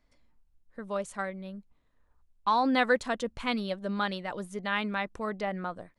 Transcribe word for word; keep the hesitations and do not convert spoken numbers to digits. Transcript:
her voice hardening. "I'll never touch a penny of the money that was denied my poor dead mother."